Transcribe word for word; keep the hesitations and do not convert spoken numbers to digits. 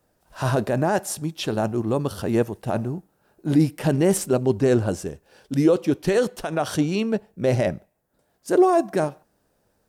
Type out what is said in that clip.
ההגנה העצמית שלנו לא מחייב אותנו להיכנס למודל הזה, להיות יותר תנ"כיים מהם. זה לא האתגר.